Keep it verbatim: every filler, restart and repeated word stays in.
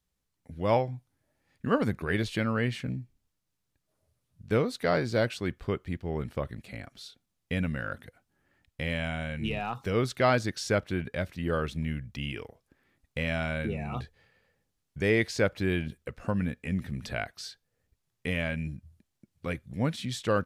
Well, you remember The Greatest Generation? Those guys actually put people in fucking camps in America. And yeah. those guys accepted F D R's New Deal. And yeah. they accepted a permanent income tax. And like once you start